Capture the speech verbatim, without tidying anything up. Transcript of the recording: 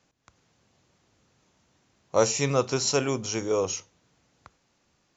афина ты салют живешь